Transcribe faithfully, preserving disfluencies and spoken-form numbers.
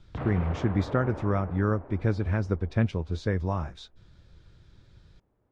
Screening should be started throughout Europe because it has the potential to save lives.